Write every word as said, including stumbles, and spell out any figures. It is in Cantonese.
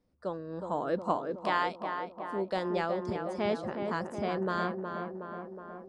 共海旁街附近有停車場泊車嗎